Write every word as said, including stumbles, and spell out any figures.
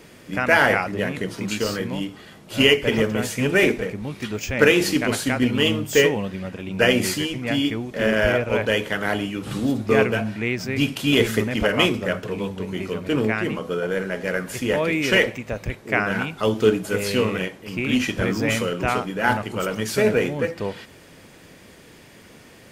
Academy, anche in funzione di chi è che li ha messi in rete, presi possibilmente dai siti eh, o dai canali YouTube o da, di chi effettivamente ha prodotto quei contenuti, in modo da avere la garanzia che c'è un'autorizzazione implicita all'uso e all'uso didattico, alla messa in rete.